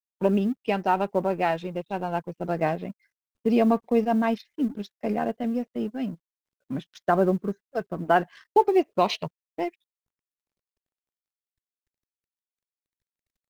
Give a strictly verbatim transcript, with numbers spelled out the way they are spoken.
para mim, que andava com a bagagem, deixar de andar com essa bagagem, seria uma coisa mais simples, se calhar até me ia sair bem. Mas precisava de um professor para me dar, só para ver se gostam, percebes?